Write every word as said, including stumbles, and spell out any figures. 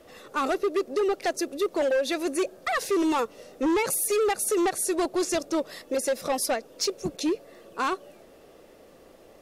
en République démocratique du Congo. Je vous dis infiniment merci, merci, merci beaucoup, surtout M. François Tchipouki. Hein?